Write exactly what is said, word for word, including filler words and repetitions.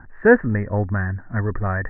"Certainly, old man," I replied.